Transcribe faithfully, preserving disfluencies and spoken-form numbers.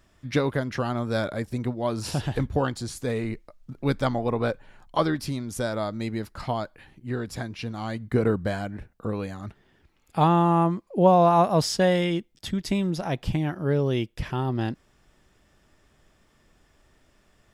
joke on Toronto that I think it was important to stay with them a little bit. Other teams that uh, maybe have caught your attention, I good or bad early on? Um. Well, I'll, I'll say two teams I can't really comment